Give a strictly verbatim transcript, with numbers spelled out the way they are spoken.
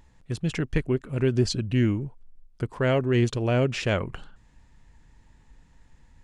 As Mister Pickwick uttered this adieu, the crowd raised a loud shout.